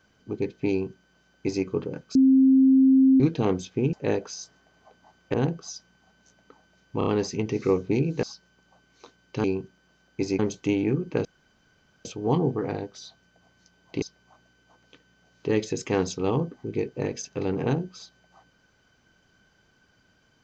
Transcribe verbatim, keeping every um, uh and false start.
we get v is equal to x. u times v, x, x, minus the integral of v, that's v is equal to du, that's one over x, d. The x's cancel out, we get x ln x,